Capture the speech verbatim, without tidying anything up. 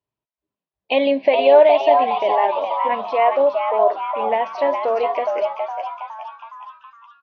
El inferior es adintelado, flanqueado por pilastras dóricas de